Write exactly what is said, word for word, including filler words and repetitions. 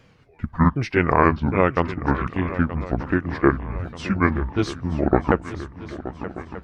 Die Blüten stehen einzeln oder ganz unterschiedliche Typen von Gegenständen, Zwiebeln, Rispen oder Köpfen.